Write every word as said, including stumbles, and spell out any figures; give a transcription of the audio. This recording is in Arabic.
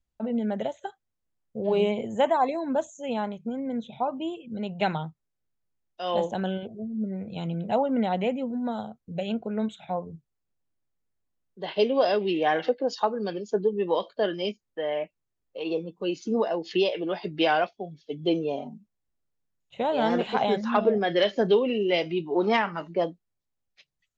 صحابي من المدرسة، امم. وزاد عليهم بس يعني اتنين من صحابي من الجامعة. بس اه. اما الأول من يعني من الاول من اعدادي، وهم الباقيين كلهم صحابي. ده حلو قوي على فكرة، اصحاب المدرسة دول بيبقوا اكتر ناس آه، يعني كويسين واوفياء بالواحد بيعرفهم في الدنيا يعني. فعلا يعني انا عندك حق بحس ان يعني. اصحاب المدرسة دول بيبقوا نعمة بجد.